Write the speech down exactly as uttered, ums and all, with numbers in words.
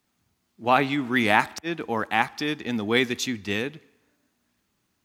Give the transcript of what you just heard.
why you reacted or acted in the way that you did?